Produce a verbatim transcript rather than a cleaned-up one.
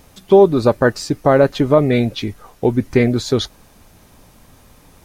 todos a participar ativamente, obtendo seus